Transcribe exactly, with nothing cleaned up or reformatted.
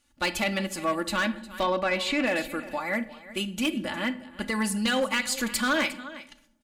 by ten minutes of overtime, followed by a shootout if required. They did that, but there was no extra time.